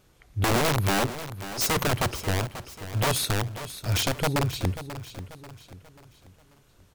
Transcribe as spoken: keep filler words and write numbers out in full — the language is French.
de Morveau, cinquante-trois, deux cents à Château-Gontier.